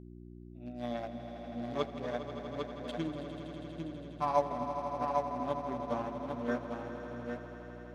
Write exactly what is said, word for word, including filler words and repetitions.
and look at look two, two power, power numbers on there.